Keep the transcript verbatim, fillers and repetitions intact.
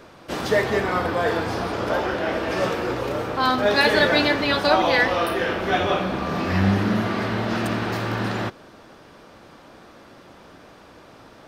Check in on the bike. Um, you guys gotta bring everything else over here.